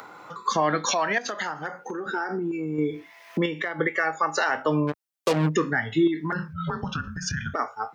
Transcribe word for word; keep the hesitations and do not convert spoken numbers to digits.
ขอขออนุญาตสอบถามครับคุณลูกค้ามีมีการบริการความสะอาดตรงตรงจุดไหนที่มันไม่ควรจะพิเศษหรือเปล่าครับ